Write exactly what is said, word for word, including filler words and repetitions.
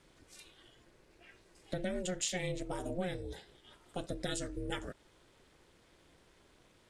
The dunes are changed by the wind, but the desert never.